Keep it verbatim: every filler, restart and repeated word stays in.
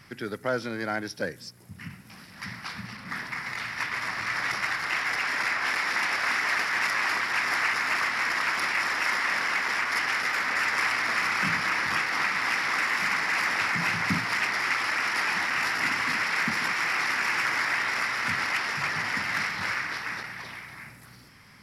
To the President of the United States.